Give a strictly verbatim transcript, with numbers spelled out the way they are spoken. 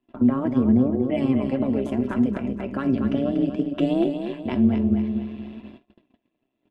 Đó thì muốn ra một cái bao bì sản phẩm thì bạn phải có những cái thiết kế đặng bạn